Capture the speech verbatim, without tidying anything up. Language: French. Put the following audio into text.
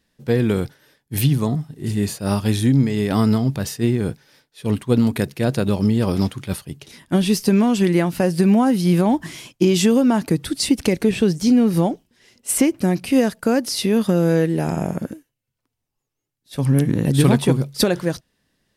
s'appelle Vivant, et ça résume mes un an passé euh, sur le toit de mon quatre-quatre à dormir dans toute l'Afrique. Alors justement, je l'ai en face de moi, Vivant, et je remarque tout de suite quelque chose d'innovant. C'est un Q R code sur euh, la sur le la devanture, sur la, sur la couverture.